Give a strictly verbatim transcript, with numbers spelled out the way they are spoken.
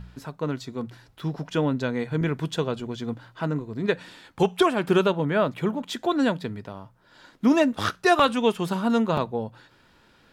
사건을 지금 두 국정원장의 혐의를 붙여가지고 지금 하는 거거든요. 근데 법적으로 잘 들여다보면 결국 직권남용죄입니다. 눈에 확 떼가지고 조사하는 거하고